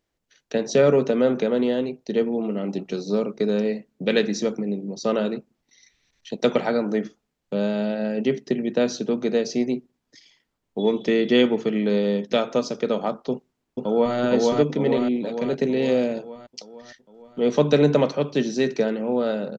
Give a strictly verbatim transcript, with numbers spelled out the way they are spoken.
كان سعره تمام كمان، يعني تجيبه من عند الجزار كده ايه بلدي، سيبك من المصانع دي عشان تاكل حاجة نظيفة. فجبت البتاع السدوج ده يا سيدي، وقمت جايبه في ال- بتاع الطاسة كده وحطه. هو السدوج من الأكلات اللي هي ما يفضل إن أنت ما تحطش زيت، يعني هو